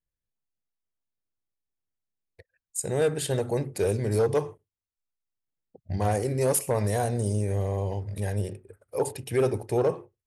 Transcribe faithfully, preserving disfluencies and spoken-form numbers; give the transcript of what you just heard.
ثانوية يا باشا أنا كنت علمي رياضة. مع إني أصلا يعني آه، يعني أختي الكبيرة دكتورة.